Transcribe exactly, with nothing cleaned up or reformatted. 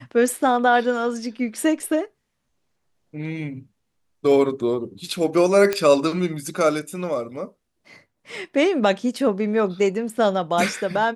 Böyle standardın azıcık yüksekse. Hmm, doğru doğru. Hiç hobi olarak çaldığın bir müzik aletin var mı? Benim bak hiç hobim yok dedim sana başta. Ben